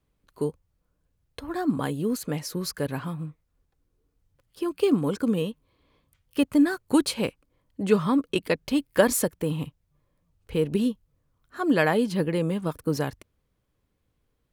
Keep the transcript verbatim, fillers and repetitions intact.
کو تھوڑا مایوس محسوس کر رہا ہوں کیونکہ ملک میں کتنا کچھ ہے جو ہم اکٹھے کر سکتے ہیں، پھر بھی ہم لڑائی جھگڑے میں وقت گزارتے